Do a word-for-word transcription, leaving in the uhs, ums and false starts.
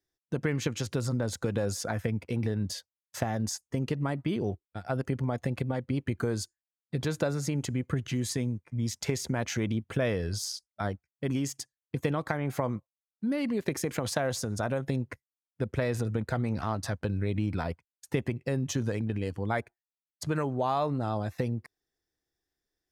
the Premiership just isn't as good as I think England fans think it might be, or other people might think it might be, because it just doesn't seem to be producing these test match ready players. Like, at least if they're not coming from, maybe with the exception of Saracens, I don't think the players that have been coming out have been really like stepping into the England level. Like, it's been a while now, I think,